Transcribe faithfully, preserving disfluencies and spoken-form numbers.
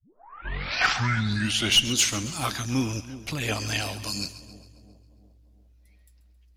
Three musicians from Akamoon play on the album.